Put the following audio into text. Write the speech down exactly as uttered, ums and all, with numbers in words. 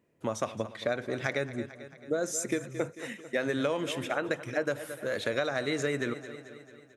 مع صاحبك، مش عارف إيه الحاجات دي، بس كده. يعني اللي هو مش مش عندك هدف شغّال عليه زي دلوقتي.